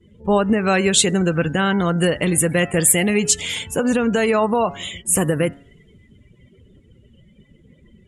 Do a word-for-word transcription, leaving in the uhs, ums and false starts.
podneva. Još jednom dobar dan od Elizabete Arsenović. S obzirom da je ovo sada već